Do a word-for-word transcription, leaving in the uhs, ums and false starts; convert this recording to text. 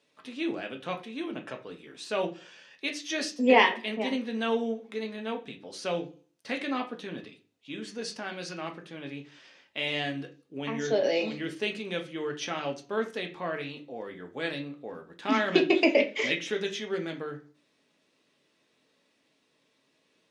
to you. I haven't talked to you in a couple of years. So it's just yeah, and, and yeah. getting to know getting to know people. So take an opportunity. Use this time as an opportunity. And when Absolutely. you're when you're thinking of your child's birthday party or your wedding or retirement, make sure that you remember